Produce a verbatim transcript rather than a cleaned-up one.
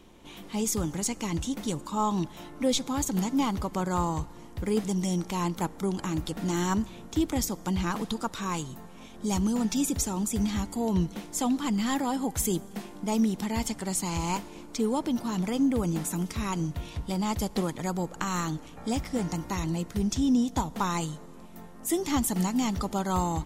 ให้ส่วนราชการที่เกี่ยวข้องโดยเฉพาะสำนักงานกปร.รีบดำเนินการปรับปรุงอ่างเก็บน้ำที่ประสบปัญหาอุทกภัยและเมื่อวันที่สิบสองสิงหาคมสองพันห้าร้อยหกสิบได้มีพระราชกระแสถือว่าเป็นความเร่งด่วนอย่างสำคัญและน่าจะตรวจระบบอ่างและเขื่อนต่างๆในพื้นที่นี้ต่อไปซึ่งทางสำนักงานกปร.